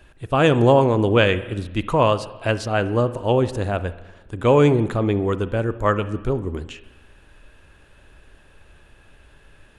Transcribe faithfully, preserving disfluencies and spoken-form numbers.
If I am long on the way, it is because, as I love always to have it, the going and coming were the better part of the pilgrimage.